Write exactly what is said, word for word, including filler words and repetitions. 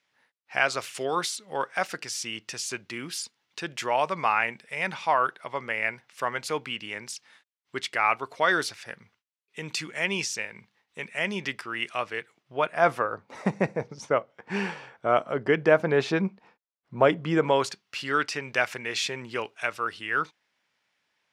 has a force or efficacy to seduce, to draw the mind and heart of a man from its obedience, which God requires of him, into any sin, in any degree of it, whatever. So, uh, a good definition might be the most Puritan definition you'll ever hear.